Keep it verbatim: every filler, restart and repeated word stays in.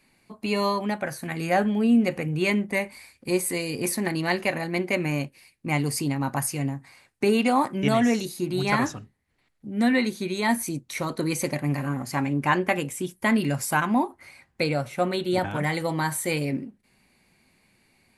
propio, una personalidad muy independiente. Es, eh, es un animal que realmente me, me alucina, me apasiona. Pero no lo Tienes mucha elegiría, razón. no lo elegiría si yo tuviese que reencarnar. O sea, me encanta que existan y los amo, pero yo me iría por ¿Ya? algo más, eh,